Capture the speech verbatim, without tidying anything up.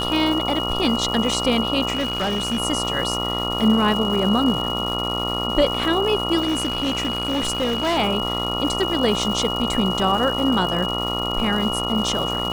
can, at a pinch, understand hatred of brothers and sisters, and rivalry among them. But how may feelings of hatred force their way into the relationship between daughter and mother, parents and children?